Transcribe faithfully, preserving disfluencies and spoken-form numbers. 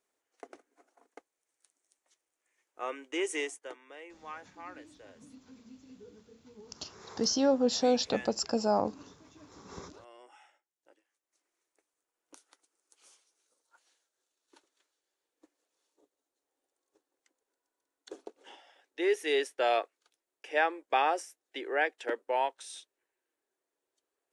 Um, this is the main wire harnesses. Спасибо большое, что подсказал. This is the CAN bus director box.